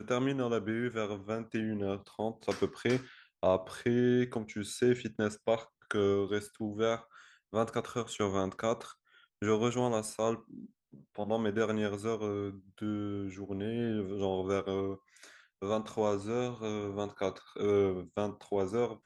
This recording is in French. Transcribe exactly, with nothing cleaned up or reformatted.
Je termine dans la B U vers vingt et une heures trente à peu près. Après, comme tu sais, Fitness Park euh, reste ouvert vingt-quatre heures sur vingt-quatre. Je rejoins la salle pendant mes dernières heures euh, de journée, genre vers euh, vingt-trois heures, euh, vingt-quatre, euh, vingt-trois heures